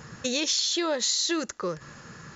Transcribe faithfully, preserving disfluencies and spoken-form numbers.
еще шутку